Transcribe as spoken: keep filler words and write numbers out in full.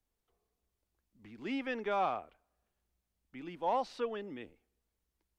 Believe in God. Believe also in me.